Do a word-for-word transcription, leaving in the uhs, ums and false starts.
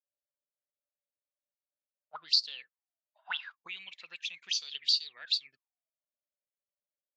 Abi, işte, hah, bu yumurtada çünkü şöyle bir şey var. Şimdi